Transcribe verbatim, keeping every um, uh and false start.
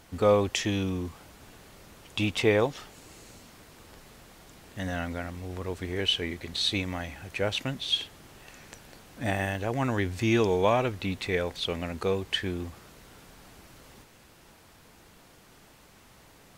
go to detailed, and then I'm going to move it over here so you can see my adjustments. And I want to reveal a lot of detail, so I'm going to go to